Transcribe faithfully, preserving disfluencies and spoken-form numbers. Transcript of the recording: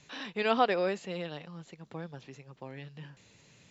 You know how they always say like, oh Singaporean must be Singaporean